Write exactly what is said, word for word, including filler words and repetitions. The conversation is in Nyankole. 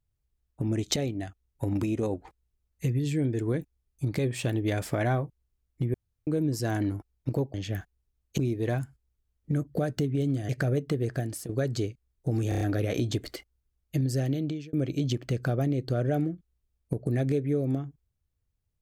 Omuri China omu bwire obu ebijumbirwe nk'ebishushani bya faraho nibiranga emizaano nk'okwija kwibira n'okukwata ebyenyanja ekaba etebeekanisibwa gye omu ihanga rya Egypt. Emizaano endiijo muri Egypt ekaba neetwariramu okunaga ebyoma